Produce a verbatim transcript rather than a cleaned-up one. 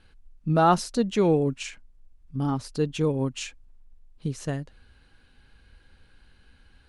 "Master George, Master George," he said.